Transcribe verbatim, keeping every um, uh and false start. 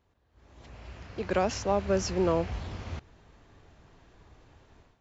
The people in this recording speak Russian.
игра слабое звено